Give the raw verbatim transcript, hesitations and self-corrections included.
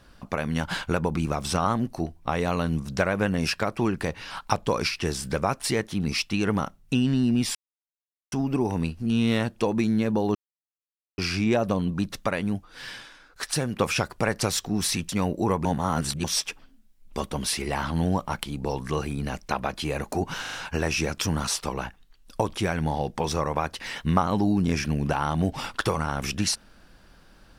pre mňa, lebo býva v zámku a ja len v drevenej škatuľke, a to ešte s dvadsiatimi štyrma inými súdruhmi. Nie, to by nebol žiadon byt pre ňu. Chcem to však predsa skúsiť ňou urobiť mácť. Potom si ľahnul, aký bol dlhý, na tabatierku, ležiacu na stole. Odtiaľ mohol pozorovať malú nežnú dámu, ktorá vždy